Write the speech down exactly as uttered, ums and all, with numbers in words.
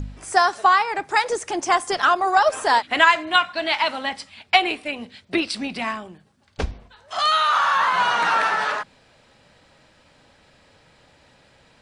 It's a fired apprentice contestant, Omarosa. And I'm not gonna ever let anything beat me down.